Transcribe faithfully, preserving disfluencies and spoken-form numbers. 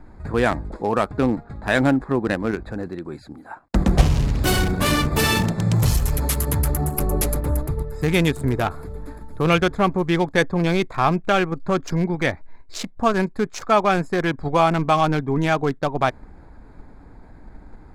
교양, 오락 등 다양한 프로그램을 전해드리고 있습니다. 세계 뉴스입니다. 도널드 트럼프 미국 대통령이 다음 달부터 중국에 십 퍼센트 추가 관세를 부과하는 방안을 논의하고 있다고 발...